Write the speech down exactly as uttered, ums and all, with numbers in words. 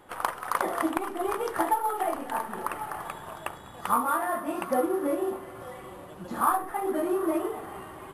ये गरीबी खत्म हो जाएगी साथियों। हमारा देश गरीब नहीं, झारखंड गरीब नहीं,